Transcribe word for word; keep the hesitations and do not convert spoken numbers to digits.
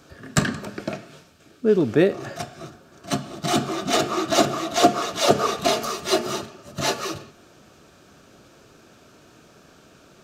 little bit.